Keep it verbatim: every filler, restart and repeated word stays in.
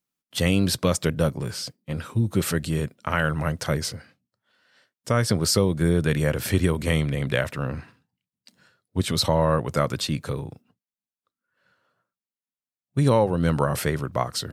James Buster Douglas, and who could forget Iron Mike Tyson? Tyson was so good that he had a video game named after him, which was hard without the cheat code. We all remember our favorite boxer.